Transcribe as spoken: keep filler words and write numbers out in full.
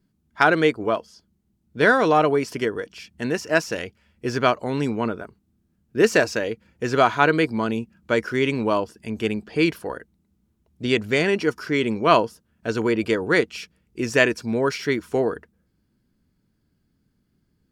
How to make wealth. There are a lot of ways to get rich, and this essay is about only one of them. This essay is about how to make money by creating wealth and getting paid for it. The advantage of creating wealth as a way to get rich is that it's more straightforward.